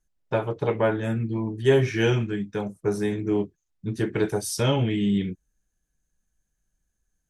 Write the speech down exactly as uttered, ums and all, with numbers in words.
estava trabalhando, viajando, então fazendo interpretação e